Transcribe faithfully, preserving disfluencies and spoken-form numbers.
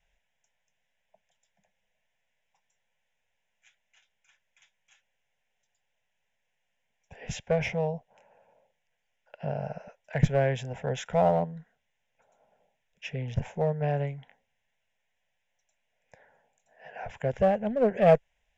A special uh, x values in the first column, change the formatting, and I've got that. I'm going to add